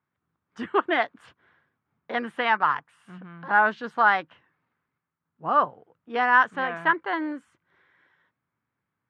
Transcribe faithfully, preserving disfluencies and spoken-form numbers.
doing it in the sandbox. Mm-hmm. And I was just like, whoa. You know, so yeah. like something's,